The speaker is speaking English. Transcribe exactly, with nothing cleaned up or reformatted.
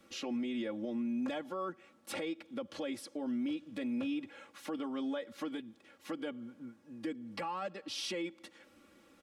social media will never take the place or meet the need for the for the for the the God-shaped